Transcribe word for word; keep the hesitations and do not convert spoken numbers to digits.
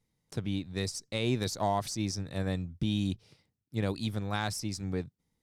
to be this, A, this off season, and then B, you know, even last season with